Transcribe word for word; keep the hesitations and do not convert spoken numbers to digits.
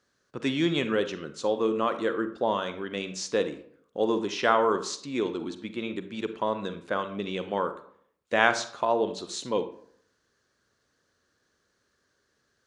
But the Union regiments, although not yet replying, remained steady, although the shower of steel that was beginning to beat upon them found many a mark, vast columns of smoke.